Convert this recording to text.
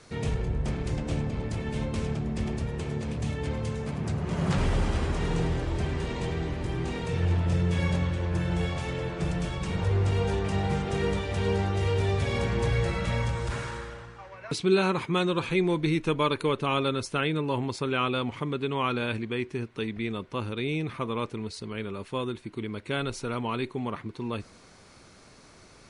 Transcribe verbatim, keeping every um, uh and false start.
بسم الله الرحمن الرحيم وبه تبارك وتعالى نستعين. اللهم صل على محمد وعلى أهل بيته الطيبين الطاهرين. حضرات المستمعين الأفاضل في كل مكان، السلام عليكم ورحمة الله